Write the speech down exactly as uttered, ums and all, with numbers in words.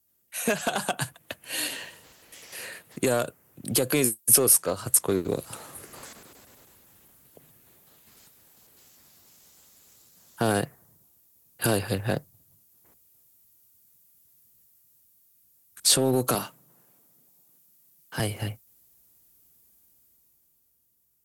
いや、逆にどうですか、初恋は。はい。はいはいはい。小ごか。はいはい。